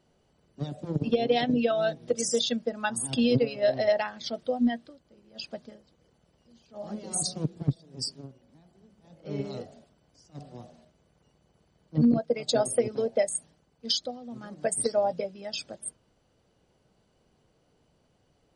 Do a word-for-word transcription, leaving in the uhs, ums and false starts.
Jeremijo trisdešimt pirmam skyriuje rašo tuo metu, tai viešpaties žodis. Nuo trečios eilutės. Iš tolo man pasirodė viešpats.